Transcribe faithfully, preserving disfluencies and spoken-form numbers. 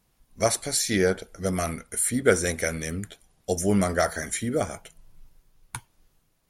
Was passiert, wenn man Fiebersenker nimmt, obwohl man gar kein Fieber hat?